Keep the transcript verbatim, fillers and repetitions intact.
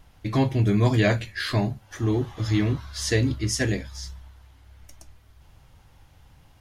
Les cantons de Mauriac, Champs, Plots, Riom, Seigne et Salers.